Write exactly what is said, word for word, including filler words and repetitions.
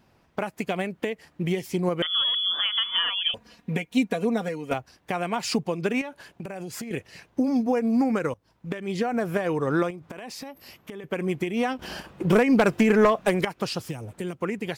prácticamente diecinueve de quita de una deuda que además supondría reducir un buen número de millones de euros los intereses que le permitirían reinvertirlos en gastos sociales, en la política